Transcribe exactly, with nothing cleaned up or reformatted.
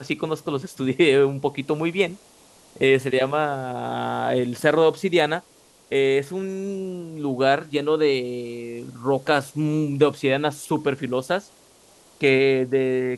sí conozco, los estudié un poquito muy bien. Eh, se le llama el Cerro de Obsidiana. Eh, es un lugar lleno de rocas mm, de obsidiana súper filosas que de